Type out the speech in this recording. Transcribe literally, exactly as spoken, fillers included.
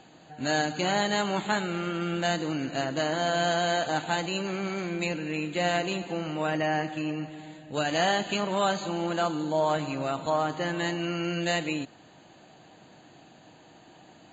ما كان محمد أبا أحد من رجالكم ولكن ولكن رسول الله وخاتم النبي